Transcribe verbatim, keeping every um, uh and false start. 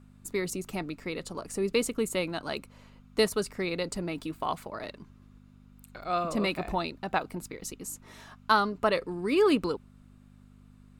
conspiracies can be created to look. So he's basically saying that, like, this was created to make you fall for it. Oh, to make okay. a point about conspiracies. Um, but it really blew